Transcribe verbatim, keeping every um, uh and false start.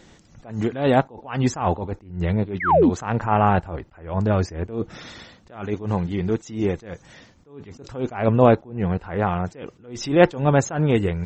近月咧有一個關於沙頭角嘅電影嘅叫《緣路山旮旯》，提提案都有寫，都即係阿李冠雄議員都知嘅，即係都亦都推介咁多位官員去睇下啦。即係類似呢一種咁嘅新嘅形